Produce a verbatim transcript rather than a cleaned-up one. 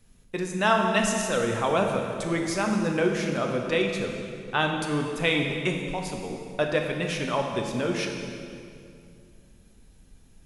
It is now necessary, however, to examine the notion of a datum and to obtain, if possible, a definition of this notion.